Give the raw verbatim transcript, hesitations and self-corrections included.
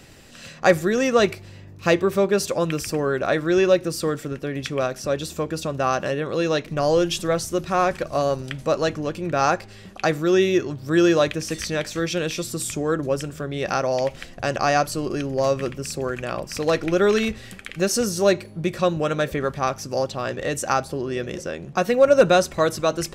I've really, like, hyper-focused on the sword. I really like the sword for the thirty-two X, so I just focused on that. I didn't really, like, knowledge the rest of the pack, um, but, like, looking back, I really, really like the sixteen X version. It's just the sword wasn't for me at all, and I absolutely love the sword now. So, like, literally, this has, like, become one of my favorite packs of all time. It's absolutely amazing. I think one of the best parts about this